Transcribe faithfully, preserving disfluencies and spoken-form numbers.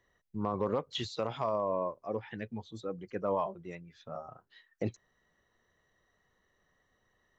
ما جربتش الصراحة أروح هناك مخصوص قبل كده وأقعد يعني. فأنت